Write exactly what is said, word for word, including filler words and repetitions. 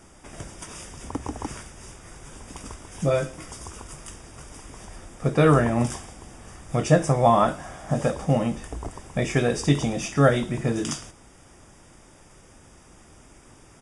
But put that around, which that's a lot at that point. Make sure that stitching is straight because it